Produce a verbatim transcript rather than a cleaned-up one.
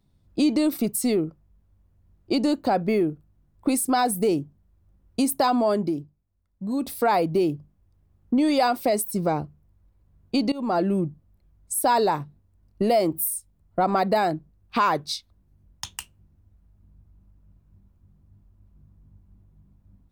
Eid-el-Fitr, Eid-el-Kabir, Christmas Day, Easter Monday, Good Friday, New Yam Festival, Eid-el-Maulud, Salah, Lent, Ramadan, Hajj.